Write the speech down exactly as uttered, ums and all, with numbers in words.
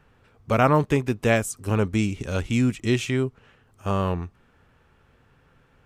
But I don't think that that's going to be a huge issue. Um,